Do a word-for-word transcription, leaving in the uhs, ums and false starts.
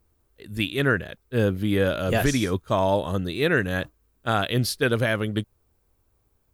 the internet uh, via a yes. video call on the internet uh, instead of having to